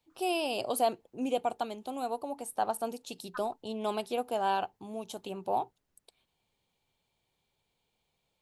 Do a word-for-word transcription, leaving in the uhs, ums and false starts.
que, o sea, mi departamento nuevo como que está bastante chiquito y no me quiero quedar mucho tiempo.